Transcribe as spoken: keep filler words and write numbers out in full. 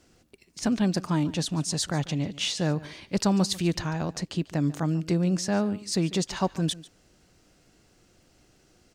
sometimes a client just wants to scratch an itch. So it's almost futile to keep them from doing so. So you just help them